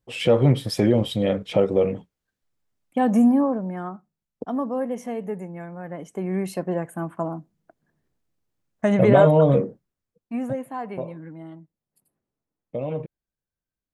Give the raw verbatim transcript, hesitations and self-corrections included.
Şey yapıyor musun? Seviyor musun yani şarkılarını? Ya dinliyorum ya. Ama böyle şey de dinliyorum. Böyle işte yürüyüş yapacaksan falan. Hani Ya ben biraz onu yüzeysel dinliyorum yani. ben onu